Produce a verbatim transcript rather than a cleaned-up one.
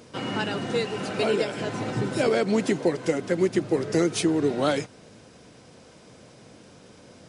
Para você, venir a Estados Unidos? Não, é muito importante, é muito importante o Uruguai